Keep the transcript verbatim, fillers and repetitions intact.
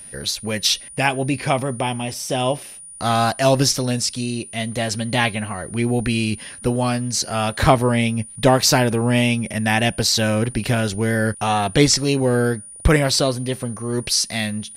which that will be covered by myself, uh, Elvis Delinsky, and Desmond Dagenhart. We will be the ones uh, covering Dark Side of the Ring in that episode because we're uh, basically we're putting ourselves in different groups and